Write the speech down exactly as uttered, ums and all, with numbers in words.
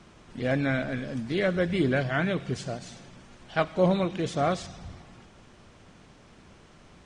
لأن الدية بديلة عن القصاص، حقهم القصاص